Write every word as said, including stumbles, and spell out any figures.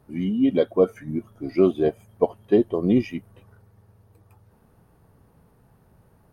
vie la coiffure que Joseph portait en Égypte.